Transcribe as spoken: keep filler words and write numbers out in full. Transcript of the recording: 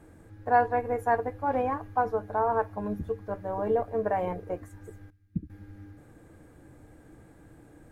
Tras regresar de Corea, pasó a trabajar como instructor de vuelo en Bryan, Texas.